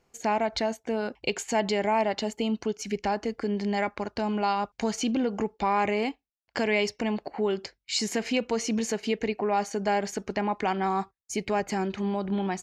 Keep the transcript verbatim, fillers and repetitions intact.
sară această exagerare, această impulsivitate când ne raportăm la posibilă grupare căruia îi spunem cult și să fie posibil să fie periculoasă, dar să putem aplana situația într-un mod mult mai